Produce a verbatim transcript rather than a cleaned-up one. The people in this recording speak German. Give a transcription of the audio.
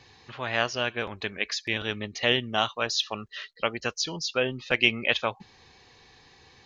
Vorhersage und dem experimentellen Nachweis von Gravitationswellen vergingen etwa